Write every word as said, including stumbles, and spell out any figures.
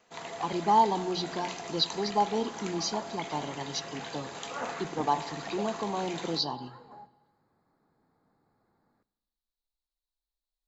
Arribà a la música després d'haver iniciat la carrera d'escultor i provar fortuna com a empresari.